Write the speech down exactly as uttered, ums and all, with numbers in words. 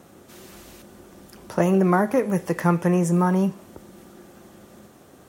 Playing the market with the company's money?